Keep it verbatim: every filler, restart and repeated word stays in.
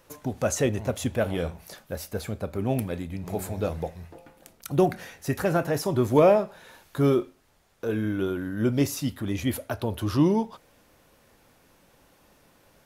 pour passer à une étape supérieure. La citation est un peu longue, mais elle est d'une profondeur. Bon. Donc, c'est très intéressant de voir que le, le Messie que les Juifs attendent toujours